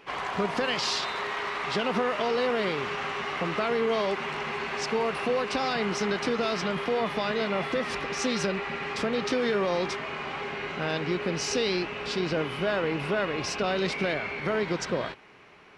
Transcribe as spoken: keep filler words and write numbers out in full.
Could finish. Jennifer O'Leary from Barry Rowe scored four times in the two thousand four final in her fifth season, twenty-two-year-old. And you can see she's a very, very stylish player. Very good score.